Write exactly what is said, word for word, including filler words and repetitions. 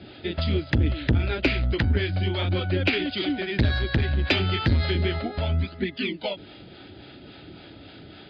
they choose me, and I choose to praise you. I got the bitch you, there is everything you don't give to me. Who want to speak in God?